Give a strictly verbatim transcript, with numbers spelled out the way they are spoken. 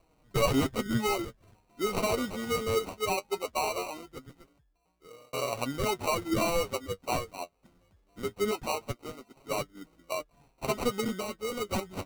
ये सभी वाले ये सारी चीजें मैं इसलिए आपको बता रहा हूँ कि हमने उठा लिया है समझदार साथ, लेकिन उठा सकते हैं किसी आदमी के साथ। सबसे बड़ी बात है ना